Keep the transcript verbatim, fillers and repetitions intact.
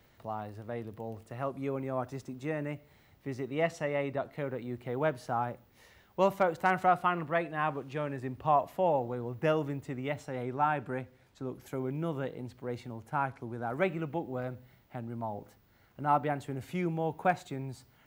supplies available to help you on your artistic journey. Visit the S A A dot co dot U K website. Well folks, time for our final break now, but join us in part four where we'll delve into the S A A library to look through another inspirational title with our regular bookworm, Henry Malt. And I'll be answering a few more questions